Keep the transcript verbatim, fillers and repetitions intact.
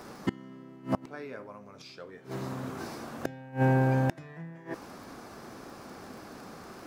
I'll play uh, what I'm going to show you.